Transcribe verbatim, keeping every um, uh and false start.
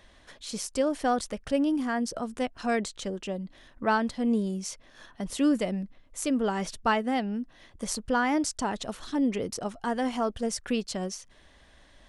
She still felt the clinging hands of the herd children round her knees, and through them, symbolized by them, the suppliant touch of hundreds of other helpless creatures.